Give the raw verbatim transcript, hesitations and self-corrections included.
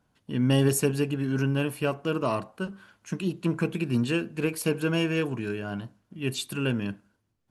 E, Meyve sebze gibi ürünlerin fiyatları da arttı. Çünkü iklim kötü gidince direkt sebze meyveye vuruyor yani. Yetiştirilemiyor.